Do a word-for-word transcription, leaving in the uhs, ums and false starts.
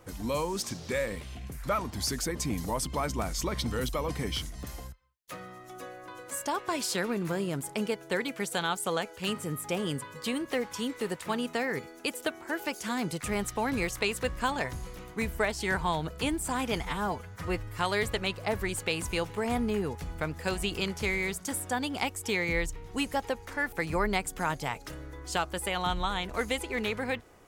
at Lowe's today. Valid through six eighteen while supplies last. Selection varies by location. Stop by Sherwin-Williams and get thirty percent off select paints and stains June thirteenth through the twenty-third. It's the perfect time to transform your space with color. Refresh your home inside and out with colors that make every space feel brand new. From cozy interiors to stunning exteriors, we've got the perf for your next project. Shop the sale online or visit your neighborhood